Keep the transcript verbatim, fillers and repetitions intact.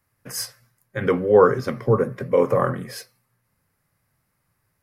And the war is important to both armies.